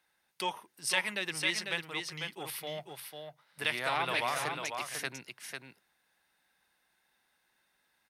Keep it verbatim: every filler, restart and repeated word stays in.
toch zeggen dat je er bezig bent, maar ook niet au fond, au fond, er echt aan willen wagen. Ik vind...